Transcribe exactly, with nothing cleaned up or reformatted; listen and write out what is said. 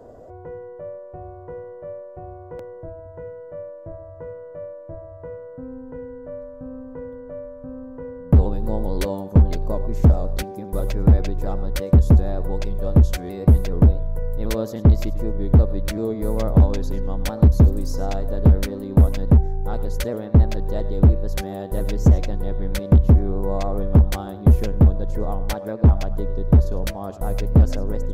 Going home alone from the coffee shop, thinking about you every time I take a step, walking down the street in the rain. It wasn't easy to break up with you, you were always in my mind like suicide that I really wanted. I can still remember that day we was met, every second, every minute you are in my mind. You should know that you are my drug, I'm addicted to so much, I could just arrest you.